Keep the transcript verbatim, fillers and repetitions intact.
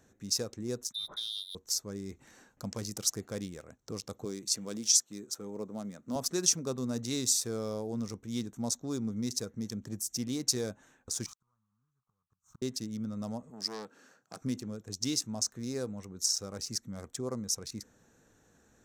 пятьдесят лет от своей композиторской карьеры. Тоже такой символический своего рода момент. Ну а в следующем году, надеюсь, он уже приедет в Москву, и мы вместе отметим тридцатилетие существования именно на, уже отметим это здесь, в Москве, может быть, с российскими актерами, с российскими